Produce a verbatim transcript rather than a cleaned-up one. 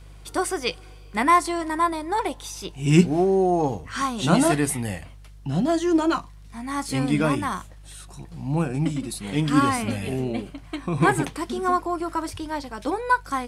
一筋ななじゅうななねんの歴史。えおー、はい、老舗ですね。ななじゅうなな ななじゅうなな縁起がいい。すごい、もう縁起いいですね。縁起いいですね。まず滝川工業株式会社がどんな会